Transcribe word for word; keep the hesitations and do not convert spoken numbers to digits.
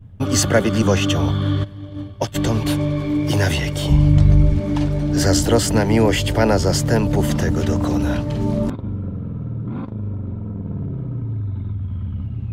i sprawiedliwością, odtąd i na wieki. Zazdrosna miłość Pana zastępów tego dokona.